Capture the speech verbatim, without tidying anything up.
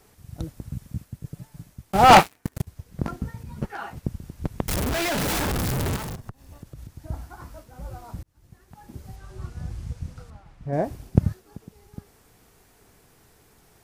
हाँ है